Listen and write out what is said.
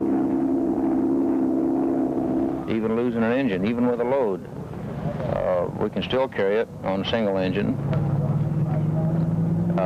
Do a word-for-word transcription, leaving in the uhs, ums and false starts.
Even losing an engine, even with a load, uh, we can still carry it on a single engine.